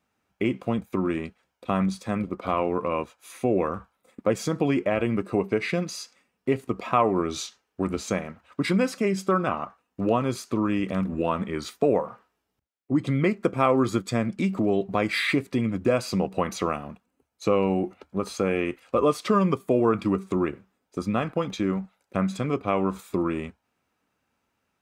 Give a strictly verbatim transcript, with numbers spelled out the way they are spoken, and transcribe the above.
eight point three times ten to the power of four by simply adding the coefficients if the powers were the same, which in this case they're not. one is three and one is four. We can make the powers of ten equal by shifting the decimal points around. So let's say, let, let's turn the four into a three. It says nine point two times ten to the power of three